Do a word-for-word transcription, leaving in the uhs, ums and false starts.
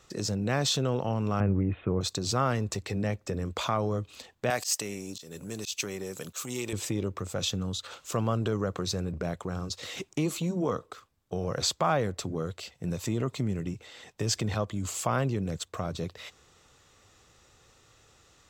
is a national online resource designed to connect and empower backstage and administrative and creative theater professionals from underrepresented backgrounds. If you work or aspire to work in the theater community, this can help you find your next project.